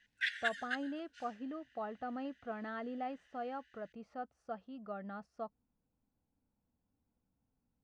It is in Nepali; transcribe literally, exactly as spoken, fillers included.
तपाईँले पहिलो पल्टमै प्रणालीलाई सय प्रतिशत सही गर्न सक्